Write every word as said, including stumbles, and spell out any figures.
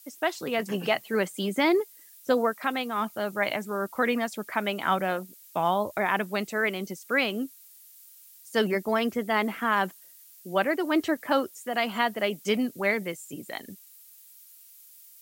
especially as we get through a season. So we're coming off of, right, as we're recording this, we're coming out of fall or out of winter and into spring. So you're going to then have, what are the winter coats that I had that I didn't wear this season?